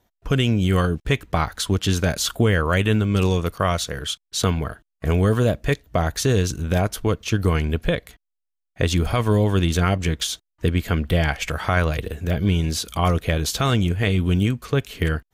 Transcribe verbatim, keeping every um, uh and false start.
putting your pick box, which is that square right in the middle of the crosshairs somewhere. And wherever that pick box is, that's what you're going to pick. As you hover over these objects, they become dashed or highlighted. That means AutoCAD is telling you, hey, when you click here,